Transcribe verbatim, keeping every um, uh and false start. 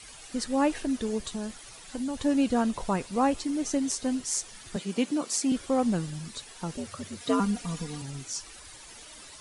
His wife and daughter had not only done quite right in this instance, but he did not see for a moment how they could have done otherwise.